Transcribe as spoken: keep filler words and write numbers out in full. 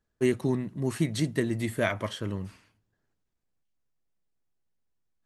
ويكون مفيد جدا لدفاع برشلونة.